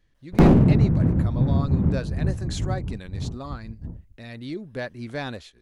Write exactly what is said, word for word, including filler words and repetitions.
You get anybody come along who does anything striking in this line, and you bet he vanishes.